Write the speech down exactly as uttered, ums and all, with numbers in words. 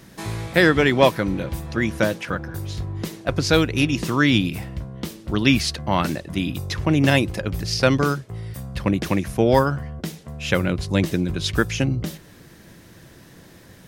Hey everybody, welcome to Three Fat Truckers, episode eighty-three, released on the twenty-ninth of December, twenty twenty-four. Show notes linked in the description.